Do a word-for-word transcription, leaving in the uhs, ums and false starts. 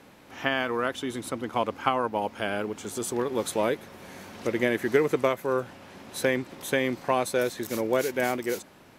pad, we're actually using something called a Powerball pad, which is this is what it looks like. But again, if you're good with the buffer, same same process. He's going to wet it down to get it